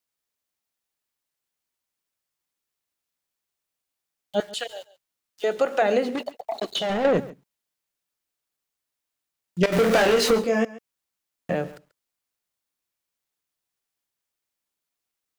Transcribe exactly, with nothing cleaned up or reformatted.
अच्छा, जयपुर पैलेस भी तो बहुत अच्छा है। जयपुर पैलेस हो क्या है?